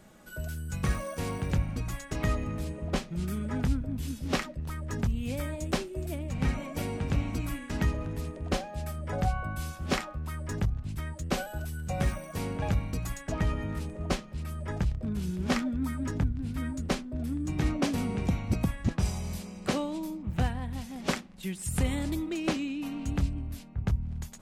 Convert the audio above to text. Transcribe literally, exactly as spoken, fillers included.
You're sending me